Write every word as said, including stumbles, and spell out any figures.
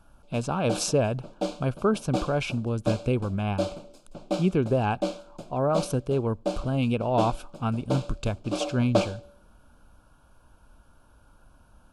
As I have said, my first impression was that they were mad. Either that, or else that they were playing it off on the unprotected stranger.